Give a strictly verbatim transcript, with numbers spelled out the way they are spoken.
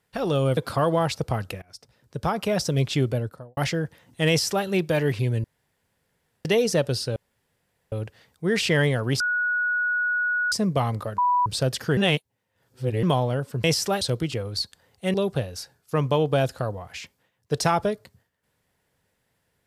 Hello, Car Wash the Podcast, the podcast that makes you a better car washer and a slightly better human. Today's episode, we're sharing our recent Baumgartner from Suds Crew, Vinny Mahler from A Slight Soapy Joe's, and Lopez from Bubble Bath Car Wash. The topic,